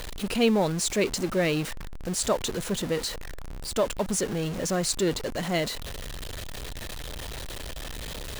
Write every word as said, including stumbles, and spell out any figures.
He came on straight to the grave, and stopped at the foot of it, stopped opposite me as I stood at the head.